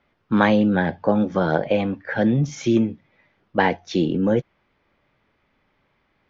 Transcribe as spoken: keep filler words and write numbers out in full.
May mà con vợ em khấn xin bà chị mới